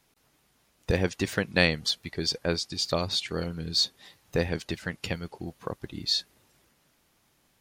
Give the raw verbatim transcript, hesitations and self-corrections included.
They have different names because as diastereomers they have different chemical properties.